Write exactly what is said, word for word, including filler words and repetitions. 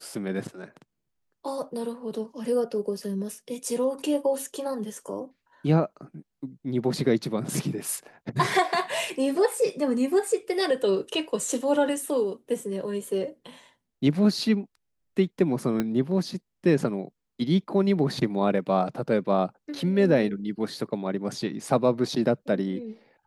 おすすめですね。あ、なるほど。ありがとうございます。え、二郎系がお好きなんですか？いや、煮干しが一番好きです。煮干し、でも煮干しってなると結構絞られそうですね、お店。煮干しって言っても、その煮干しって、その、いりこ煮干しもあれば、例えば、うん金目鯛の煮干しとかもありますし、サバ節だったり、うん